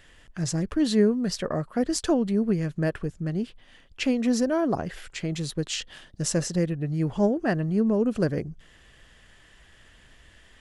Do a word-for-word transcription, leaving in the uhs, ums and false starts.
As I presume Mister Arkwright has told you, we have met with many changes in our life, changes which necessitated a new home and a new mode of living.